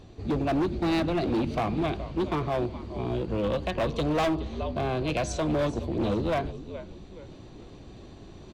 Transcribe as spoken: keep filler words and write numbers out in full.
Dùng làm nước hoa với lại mỹ phẩm, nước hoa hồng, uh, rửa các lỗ chân lông, uh, ngay cả son môi của phụ nữ các bạn.